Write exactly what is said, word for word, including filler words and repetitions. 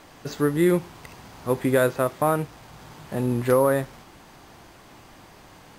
this review. Hope you guys have fun and enjoy.